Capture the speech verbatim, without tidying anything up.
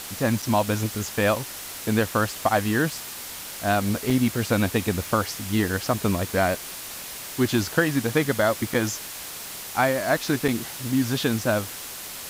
ten small businesses fail in their first five years. Um, eighty percent, I think, in the first year, something like that, which is crazy to think about because I actually think musicians have